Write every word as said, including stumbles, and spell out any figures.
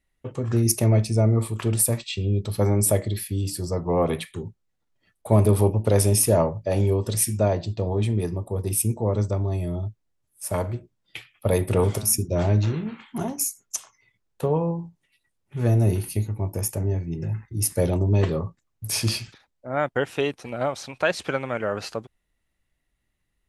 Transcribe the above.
Pra poder esquematizar meu futuro certinho. Tô fazendo sacrifícios agora, tipo, quando eu vou pro presencial. É em outra cidade. Então hoje mesmo acordei cinco horas da manhã, sabe? Pra ir pra outra Uhum. cidade. Mas tô vendo aí o que que acontece da minha vida e esperando o melhor. Ah, perfeito. Não, você não tá esperando o melhor, você tá